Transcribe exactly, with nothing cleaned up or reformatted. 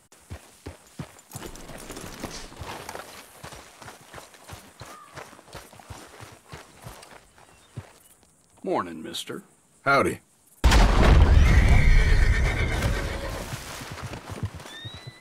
Morning, mister. Howdy.